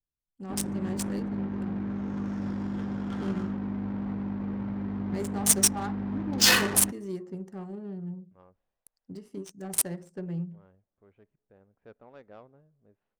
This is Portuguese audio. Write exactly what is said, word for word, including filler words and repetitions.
Nossa, tem mais três. Uhum. Mas, nossa, eu só acho muito esquisito, então Nossa, difícil dar certo também. uai, poxa, que pena. Que você é tão legal, né? Mas